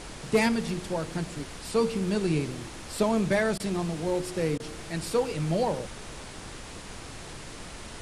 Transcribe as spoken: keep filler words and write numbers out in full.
damaging to our country, so humiliating, so embarrassing on the world stage, and so immoral.